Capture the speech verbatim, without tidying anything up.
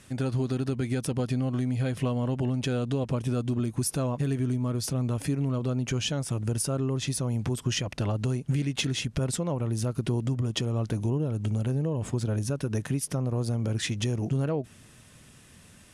Intrat hotărâtă pe gheața patinoarului Mihai Flamaropol în cea de-a doua partidă a dublei cu Steaua. Elevii lui Marius Trandafir nu le-au dat nicio șansă adversarilor și s-au impus cu șapte la doi. Vilicil și Person au realizat câte o dublă, celelalte goluri ale dunărenilor au fost realizate de Cristian Rosenberg și Geru. Dunăreau